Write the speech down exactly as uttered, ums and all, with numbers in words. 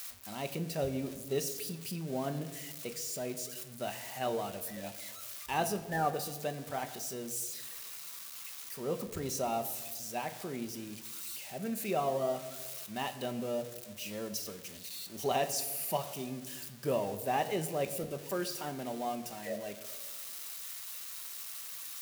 And I can tell you, this P P one excites the hell out of me. As of now, this has been in practices. Kirill Kaprizov, Zach Parise, Kevin Fiala, Matt Dumba, Jared Spurgeon. Let's fucking go. That is like for the first time in a long time, like